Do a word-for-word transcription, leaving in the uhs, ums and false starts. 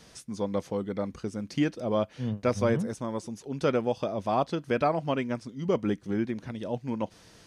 nächsten Sonderfolge dann präsentiert, aber mhm. das war jetzt erstmal, was uns unter der Woche erwartet. Wer da nochmal den ganzen Überblick will, dem kann ich auch nur noch